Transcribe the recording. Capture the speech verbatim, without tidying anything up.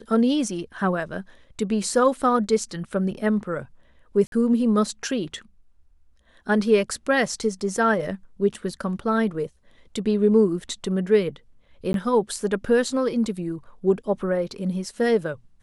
uneasy, however, to be so far distant from the emperor, with whom he must treat, and he expressed his desire, which was complied with, to be removed to Madrid, in hopes that a personal interview would operate in his favour.